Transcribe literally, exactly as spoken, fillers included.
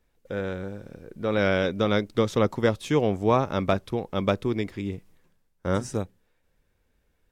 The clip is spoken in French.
euh, dans la, dans la, dans, sur la couverture, on voit un bateau, un bateau négrier. Hein? C'est ça.